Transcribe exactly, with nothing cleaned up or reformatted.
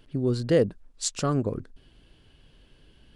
He was dead, strangled.